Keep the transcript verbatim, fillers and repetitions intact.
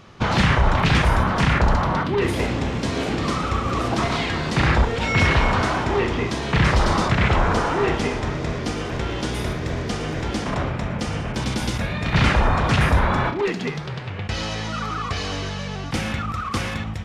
Wicked!